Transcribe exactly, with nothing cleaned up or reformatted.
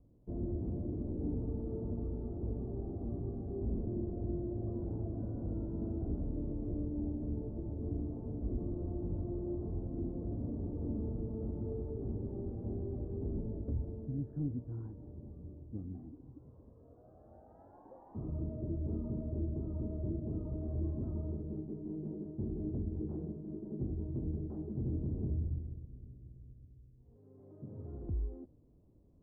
Comes a time romantic.